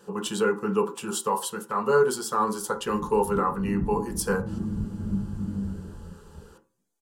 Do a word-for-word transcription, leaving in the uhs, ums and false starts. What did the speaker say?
which is opened up just off Smithdown Road as it sounds. It's actually on Crawford Avenue, but it's a